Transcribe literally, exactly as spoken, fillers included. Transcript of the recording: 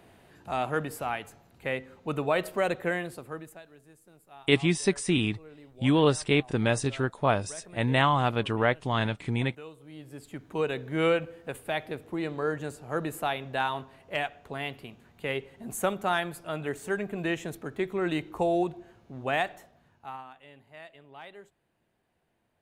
uh, herbicides. Okay, with the widespread occurrence of herbicide resistance, uh, if you succeed, you will escape the message requests and now have a direct line of communication. Those weeds is to put a good, effective pre-emergence herbicide down at planting. Okay, and sometimes under certain conditions, particularly cold, wet, uh, and, and lighter.